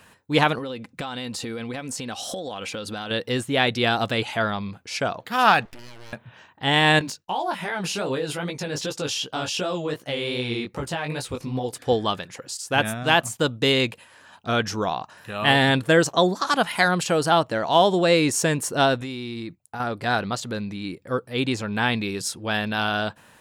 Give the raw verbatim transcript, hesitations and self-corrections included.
we haven't really gone into, and we haven't seen a whole lot of shows about it, is the idea of a harem show. God damn it. And all a harem show is, Remington, is just a, sh- a show with a protagonist with multiple love interests. That's yeah. that's the big uh, draw. Go. And there's a lot of harem shows out there, all the way since uh, the, oh God, it must have been the eighties or nineties when uh,